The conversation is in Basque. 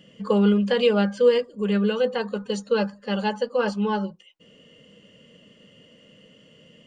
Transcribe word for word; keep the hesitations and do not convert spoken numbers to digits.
Boluntario batzuek gure blogetako testuak kargatzeko asmoa dute.